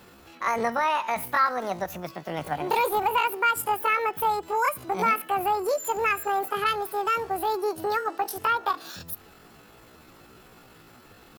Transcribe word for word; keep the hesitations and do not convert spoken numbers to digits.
Нове ставлення до цих безпритульних тварин. Друзі, ви зараз бачите саме цей пост. Будь mm-hmm. ласка, зайдіть в нас на інстаграмі Сніданку, зайдіть в нього, почитайте.